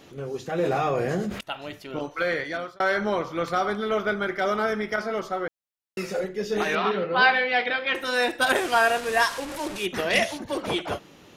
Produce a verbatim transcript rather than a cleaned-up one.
Me gusta el helado, ¿eh? Está muy chulo. Hombre, ya lo sabemos. Lo saben los del Mercadona de mi casa, lo saben. ¿Y saben qué es el libro, no? Madre mía, creo que esto se está desmadrando ya un poquito, ¿eh? Un poquito.